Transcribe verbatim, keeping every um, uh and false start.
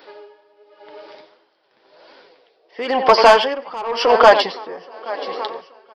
Фильм «Пассажир» в хорошем качестве.